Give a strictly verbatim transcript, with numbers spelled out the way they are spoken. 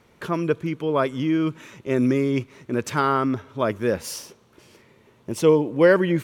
come to people like you and me in a time like this. And so wherever you